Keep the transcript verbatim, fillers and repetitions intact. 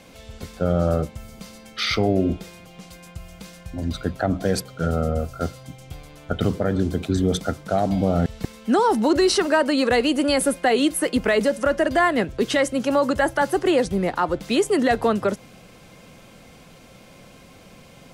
Это шоу, можно сказать, контест, который породил таких звезд, как Кабба. Ну а в будущем году Евровидение состоится и пройдет в Роттердаме. Участники могут остаться прежними, а вот песни для конкурса